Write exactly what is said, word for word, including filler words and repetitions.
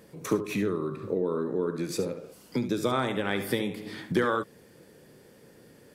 procured or, or des- designed. And I think there are